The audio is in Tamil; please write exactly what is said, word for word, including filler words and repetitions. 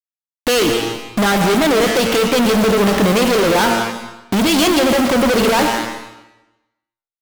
நான் என்ன நிறத்தை கேட்டேன் என்பது உனக்கு நினைவில்லையா? இதை ஏன் என்னிடம் கொண்டு வருகிறாய்?